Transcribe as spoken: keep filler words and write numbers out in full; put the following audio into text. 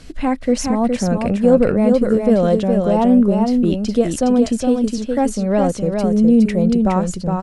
He packed her small trunk, and Gilbert ran to the village on glad and winged feet to get someone to take his depressing relative to the noon train to Boston.